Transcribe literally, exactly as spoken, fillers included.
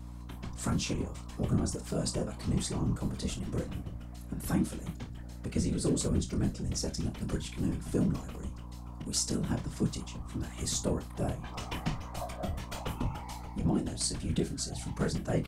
Franz Schilioff organised the first ever canoe slalom competition in Britain, and thankfully, because he was also instrumental in setting up the British Canoe Film Library, we still have the footage from that historic day. You might notice a few differences from present day